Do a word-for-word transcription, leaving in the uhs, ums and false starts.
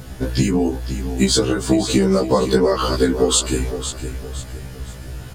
y se refugia en la parte baja del bosque.